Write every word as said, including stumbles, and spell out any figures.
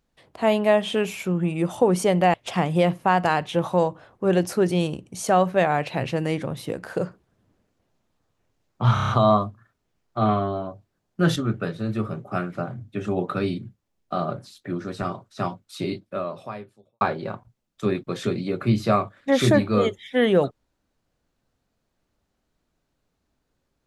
它应该是属于后现代产业发达之后，为了促进消费而产生的一种学科。啊，啊，那是不是本身就很宽泛？就是我可以呃，比如说像像写呃画一幅画一样做一个设计，也可以像这设计设计一个是有